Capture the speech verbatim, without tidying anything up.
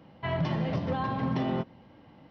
Next round.